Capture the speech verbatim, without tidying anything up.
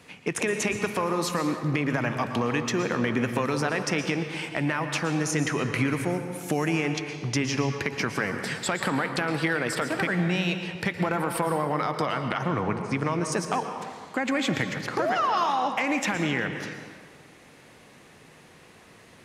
It's going to take the photos from maybe that I've uploaded to it, or maybe the photos that I've taken, and now turn this into a beautiful forty inch digital picture frame. So I come right down here and I start to pick, pick whatever photo I want to upload. I, I don't know what even on this is. Oh, graduation pictures. Perfect. Cool. Any time of year.